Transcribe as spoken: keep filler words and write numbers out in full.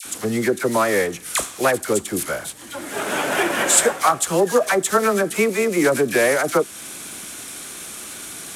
When you get to my age, life goes too fast. October, I turned on the T V the other day. I thought,